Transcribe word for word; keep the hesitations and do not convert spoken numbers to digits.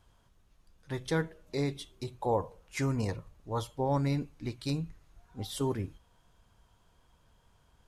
Richard H. Ichord, Junior was born in Licking, Missouri.